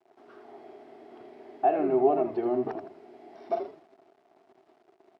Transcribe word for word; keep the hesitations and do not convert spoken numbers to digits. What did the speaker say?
I don't know what I'm doing, but